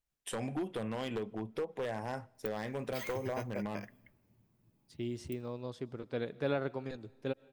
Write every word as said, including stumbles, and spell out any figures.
son gustos, ¿no? Y los gustos, pues, ajá, se van a encontrar en todos lados, mi hermano. Sí, sí, no, no, sí, pero te, te la recomiendo. Te la